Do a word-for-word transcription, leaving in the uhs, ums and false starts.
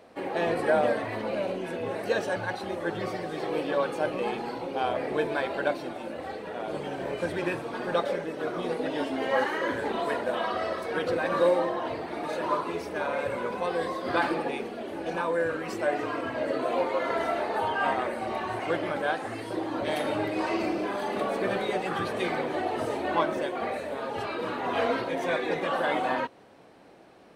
And uh, yes, I'm actually producing the music video on Sunday uh, with my production team. Because uh, we did production video, music videos before with uh, Rachel Ango, Michelle Bautista, Leo Colors, back in the day. And now we're restarting um, working on that. And it's going to be an interesting concept. Uh, it's a contemporary band.